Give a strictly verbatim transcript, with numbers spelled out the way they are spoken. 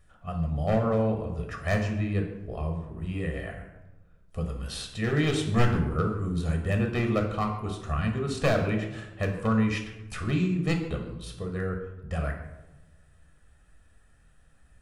on the morrow of the tragedy at Poivriere, for the mysterious murderer whose identity Lecoq was trying to establish had furnished three victims for their delic-